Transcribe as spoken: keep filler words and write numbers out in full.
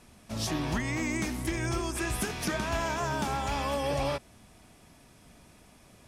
She refuses to drown.